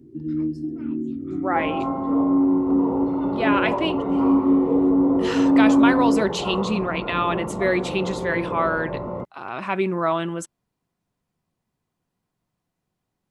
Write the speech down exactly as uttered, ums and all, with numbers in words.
Right. Yeah, I think, gosh, my roles are changing right now, and it's very, change is very hard. Uh, having Rowan was